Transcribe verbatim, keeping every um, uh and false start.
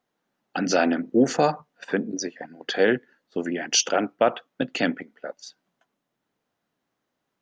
An seinem Ufer befinden sich ein Hotel sowie ein Strandbad mit Campingplatz.